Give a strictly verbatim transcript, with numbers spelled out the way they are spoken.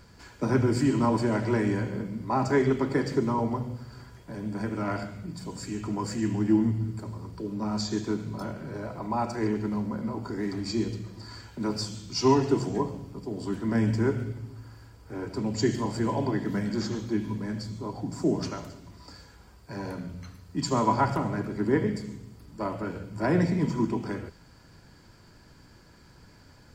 Dan hebben we vier komma vijf jaar geleden een maatregelenpakket genomen. En we hebben daar iets van vier komma vier miljoen, ik kan er een ton naast zitten, maar, uh, aan maatregelen genomen en ook gerealiseerd. En dat zorgt ervoor dat onze gemeente uh, ten opzichte van veel andere gemeentes op dit moment wel goed voor staat. Uh, iets waar we hard aan hebben gewerkt, waar we weinig invloed op hebben.